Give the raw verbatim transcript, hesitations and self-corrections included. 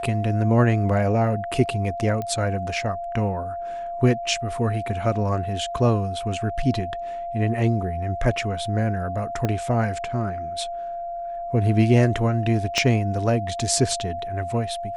awakened in the morning by a loud kicking at the outside of the shop door, which, before he could huddle on his clothes, was repeated in an angry and impetuous manner about twenty-five times. When he began to undo the chain, the legs desisted, and a voice began.